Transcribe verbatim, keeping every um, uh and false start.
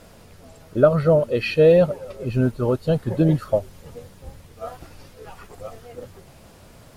L'argent est cher et je ne te retiens que deux mille francs.